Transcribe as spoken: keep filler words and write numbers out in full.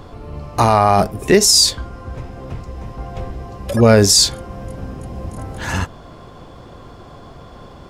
Uh, this was...